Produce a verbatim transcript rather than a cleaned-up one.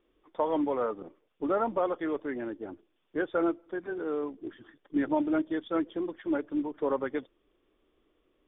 tog'am bo'ladi. Ular ham baliq yeb o'tirgan ekan. "Ey sanat dedi, mehmon bilan kelibsan, kim bu?" Kim aytdim, "Bu To'rab aka."